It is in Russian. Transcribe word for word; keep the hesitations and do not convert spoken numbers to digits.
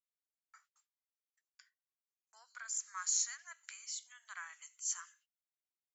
образ машина песню нравится